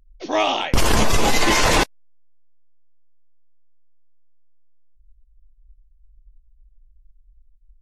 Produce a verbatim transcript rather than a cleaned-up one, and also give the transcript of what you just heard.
Pride!